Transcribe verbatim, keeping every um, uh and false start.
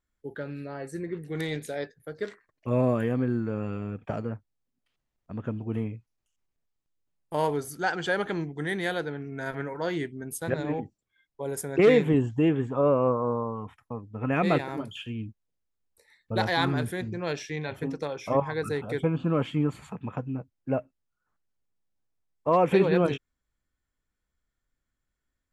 وكان عايزين نجيب جونين ساعتها، فاكر؟ اه ايام ال بتاع ده، اما كان بجونيه. اه بس لا، مش ايام كان بجونين، يلا ده من من قريب، من يا سنه اهو ابني ولا سنتين. ديفيز ديفيز اه اه اه افتكرت ده كان يا عم ايه يا عم؟ ألفين وعشرين ولا لا يا عم، ألفين واتنين وعشرين. ألفين واتنين وعشرين ألفين ألفين، ألفين وتلاتة وعشرين اه حاجه زي كده. ألفين واتنين وعشرين لسه ساعة ما خدنا، لا اه ايوه يا ابني. ألفين واتنين وعشرين.